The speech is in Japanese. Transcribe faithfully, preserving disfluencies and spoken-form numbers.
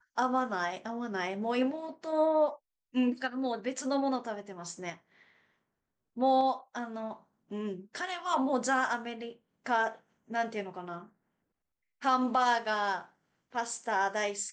合わない、合わない。もう妹、うん、からもう別のものを食べてますね。もう、あの、うん。彼はもうザ・アメリカ、なんていうのかな。ハンバーガー、パスタ大好